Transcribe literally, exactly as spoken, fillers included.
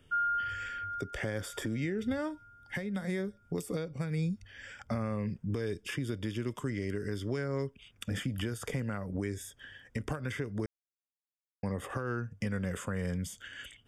the past two years now. Hey, Naya, what's up, honey? Um, but she's a digital creator as well. And she just came out with, in partnership with one of her internet friends,